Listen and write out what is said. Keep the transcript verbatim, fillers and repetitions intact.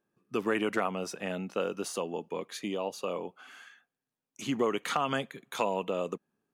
the radio dramas and the, the solo books. He also, he wrote a comic called uh, The